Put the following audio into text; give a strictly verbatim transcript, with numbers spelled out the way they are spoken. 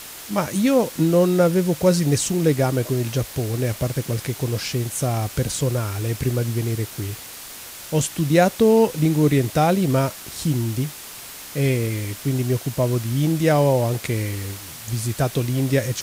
Ma io non avevo quasi nessun legame con il Giappone, a parte qualche conoscenza personale prima di venire qui. Ho studiato lingue orientali, ma hindi, e quindi mi occupavo di India, ho anche visitato l'India e ci